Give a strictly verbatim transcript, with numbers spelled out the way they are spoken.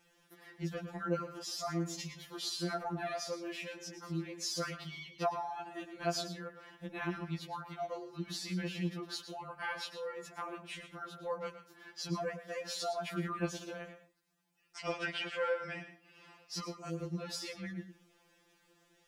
He's been part of the science teams for several NASA missions, including Psyche, Dawn, and Messenger, and now he's working on the Lucy mission to explore asteroids out in Jupiter's orbit. So, Mike, thanks so much for joining us today. Oh, thank you for having me. So, uh, Lucy,